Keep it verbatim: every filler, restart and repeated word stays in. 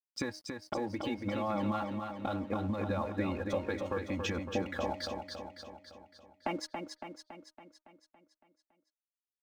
I will be keeping an eye on that, and it will no doubt be a topic for a future podcast. Thanks, thanks, thanks, thanks, thanks, thanks, thanks, thanks, thanks, thanks.